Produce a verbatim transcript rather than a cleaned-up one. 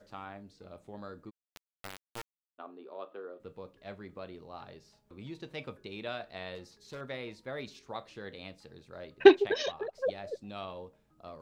Times, uh, former Google. I'm the author of the book Everybody Lies. We used to think of data as surveys, very structured answers, right? Checkbox, yes, no, uh,